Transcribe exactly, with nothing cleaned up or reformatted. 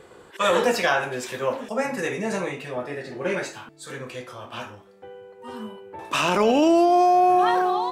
俺たちがあるんですけど、コメントで皆さんの意見を私たちにもらいました。それの結果はバロー。バロー。バロー。